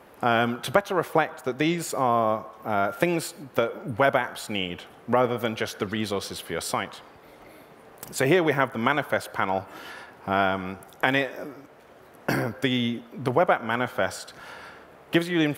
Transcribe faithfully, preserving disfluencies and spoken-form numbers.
um, to better reflect that these are uh, things that web apps need, rather than just the resources for your site. So here we have the manifest panel. Um, and it, the, the web app manifest gives you